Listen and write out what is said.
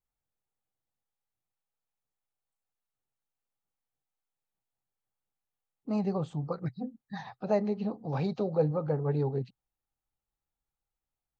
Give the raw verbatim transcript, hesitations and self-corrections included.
नहीं देखो सुपर पता है, लेकिन वही तो गड़बड़ गड़बड़ी हो गई थी.